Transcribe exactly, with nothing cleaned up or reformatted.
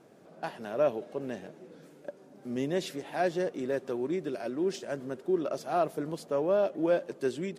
احنا راهو قلناها ميناش في حاجة إلى توريد العلوش عندما تكون الأسعار في المستوى والتزويد